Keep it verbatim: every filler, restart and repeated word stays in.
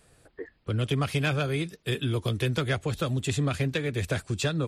Pues no te imaginas, David, eh, lo contento que has puesto a muchísima gente que te está escuchando.